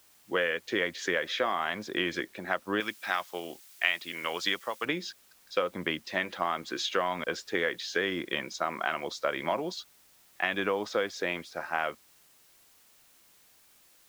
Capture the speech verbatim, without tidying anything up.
where T H C A shines is it can have really powerful anti-nausea properties. So it can be ten times as strong as T H C in some animal study models. And it also seems to have